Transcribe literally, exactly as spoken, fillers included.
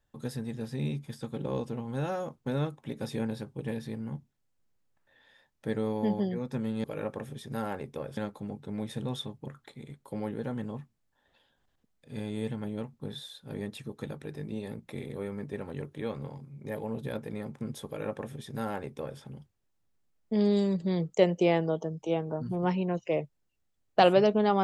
¿Por qué sentirte así? Que esto, que lo otro. Me da, me da explicaciones, se podría decir, ¿no? Pero Ujú. yo también era profesional y todo eso. Era como que muy celoso porque como yo era menor, eh, yo era mayor, pues habían chicos que la pretendían, que obviamente era mayor que yo, ¿no? Y algunos ya tenían pues, su carrera profesional y todo eso, ¿no? Ujú, te entiendo, te entiendo. Me Ujú. imagino que tal vez de alguna